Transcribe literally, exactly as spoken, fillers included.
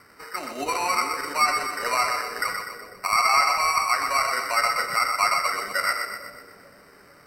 ஓராறு திருமாவளவன் தேவாலயத்திலும் தாராளமான ஆய்வாளர்கள் பாடப்பட்டால் பாடப்படுகின்றனர்.